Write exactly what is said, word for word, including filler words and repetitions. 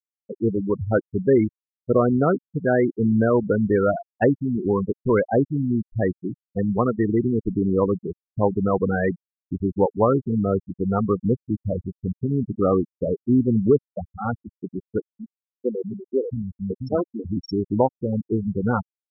it ever would hope to be. But I note today in Melbourne there are eighteen, or in Victoria, eighteen new cases, and one of their leading epidemiologists told the Melbourne Age, he says, what worries them most is the number of mystery cases continuing to grow each day, even with the harshest of restrictions. He says lockdown isn't enough.